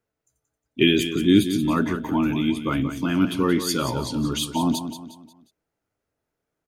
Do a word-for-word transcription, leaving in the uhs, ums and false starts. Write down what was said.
It is produced in larger quantities by inflammatory cells in response